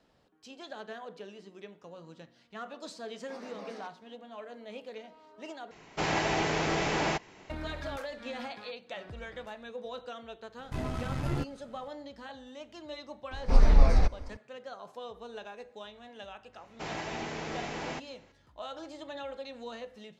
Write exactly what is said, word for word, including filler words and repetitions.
चीज़ें ज़्यादा हैं और जल्दी से वीडियो में कवर हो जाए। यहाँ पे कुछ सजेशन भी होंगे लास्ट में जो मैंने ऑर्डर नहीं करे हैं, लेकिन अब ऑर्डर किया है एक कैलकुलेटर। भाई मेरे को बहुत काम लगता था, यहाँ पे तीन सौ बावन दिखा, लेकिन मेरे को पड़ा पचहत्तर का ऑफर ऑफर लगा के कॉइन वाइन लगा के काफी चाहिए। और अगली चीज मैंने ऑर्डर करी वो है फिलिप्स